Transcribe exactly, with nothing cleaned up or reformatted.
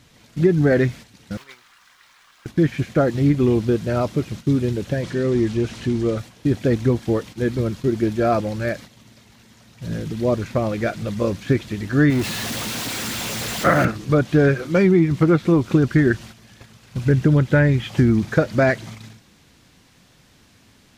Getting ready. I mean, the fish are starting to eat a little bit now. I put some food in the tank earlier just to uh, see if they'd go for it. They're doing a pretty good job on that. Uh, the water's finally gotten above sixty degrees. But uh, main reason for this little clip here, I've been doing things to cut back